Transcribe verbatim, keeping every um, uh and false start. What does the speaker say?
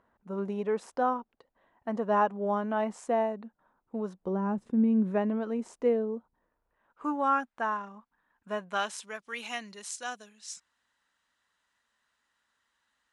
The leader stopped, and to that one I said, who was blaspheming vehemently still, "Who art thou, that thus reprehendest others?"